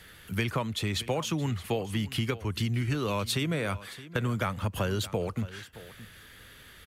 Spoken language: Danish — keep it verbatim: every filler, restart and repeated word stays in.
Velkommen til Sportsugen, hvor vi kigger på de nyheder og temaer, der nu engang har præget sporten.